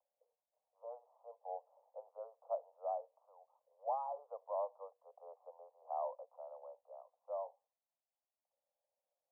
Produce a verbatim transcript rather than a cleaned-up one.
very simple and very cut and dry to why the Broncos did this and maybe how it kind of went down. So,